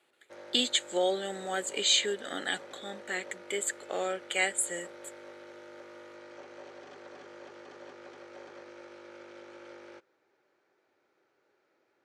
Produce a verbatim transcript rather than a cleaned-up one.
Each volume was issued on a compact disc or cassette.